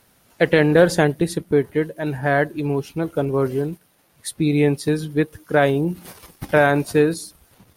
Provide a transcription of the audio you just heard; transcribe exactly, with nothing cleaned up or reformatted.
Attenders anticipated and had emotional conversion experiences with crying, trances,